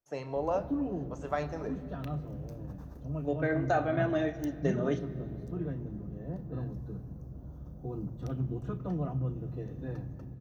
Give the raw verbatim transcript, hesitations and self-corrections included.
sêmola, você vai entender. Vou perguntar pra minha mãe hoje de noite. 스토리가 있는 노래 그런 것들. 혹은 제가 좀 놓쳤던 걸 한번 이렇게